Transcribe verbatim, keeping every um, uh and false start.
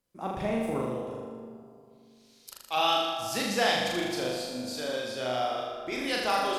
I'm paying for it a little bit. Uh, Zigzag tweets us and says, uh, Birria tacos